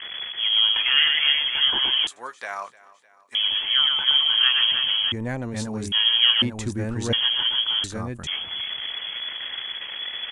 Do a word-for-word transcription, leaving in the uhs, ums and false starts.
Worked out unanimously to be presented.